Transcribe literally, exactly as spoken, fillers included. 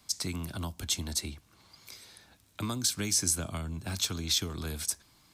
an opportunity. Amongst races that are naturally short-lived,